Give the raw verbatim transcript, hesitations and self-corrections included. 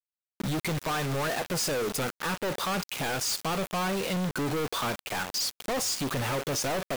You can find more episodes on Apple Podcasts, Spotify, and Google Podcasts. Plus, you can help us out by